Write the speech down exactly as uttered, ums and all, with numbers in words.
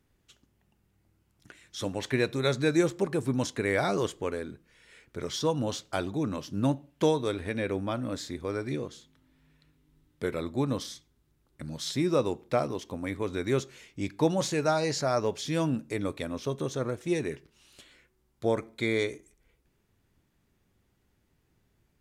Somos criaturas de Dios porque fuimos creados por Él, pero somos algunos, no todo el género humano es hijo de Dios, pero algunos hemos sido adoptados como hijos de Dios. ¿Y cómo se da esa adopción en lo que a nosotros se refiere? Porque